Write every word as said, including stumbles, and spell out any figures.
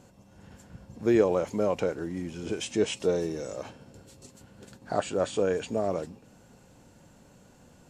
V L F Meltator uses. It's just a, uh, how should I say, it's not a